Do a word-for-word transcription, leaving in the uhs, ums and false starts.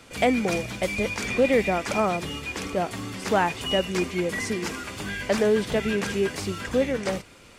and more at twitter.com slash WGXC. And those W G X C Twitter